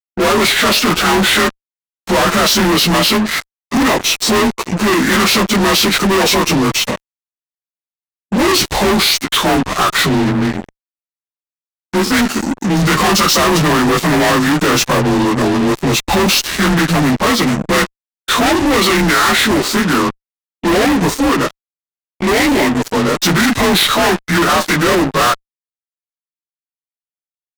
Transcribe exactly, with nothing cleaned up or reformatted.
Why was Chester Township broadcasting this message? Who knows? Fluke, the intercepted message, could be all sorts of weird stuff. What does post-Trump actually mean? I think the context I was going with, and a lot of you guys probably were going with, was post him becoming president, but Trump was a national figure long before that. Long, long before that. To be post-Trump, you have to go back